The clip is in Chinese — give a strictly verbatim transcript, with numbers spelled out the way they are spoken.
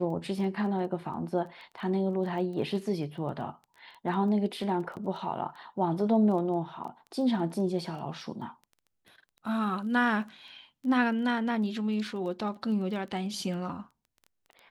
就我之前看到一个房子，它那个露台也是自己做的，然后那个质量可不好了，网子都没有弄好，经常进一些小老鼠呢。啊，那那那那你这么一说，我倒更有点儿担心了。